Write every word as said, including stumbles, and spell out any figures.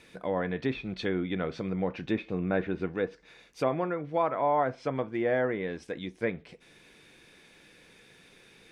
or in addition to, you know, some of the more traditional measures of risk. So I'm wondering, what are some of the areas that you think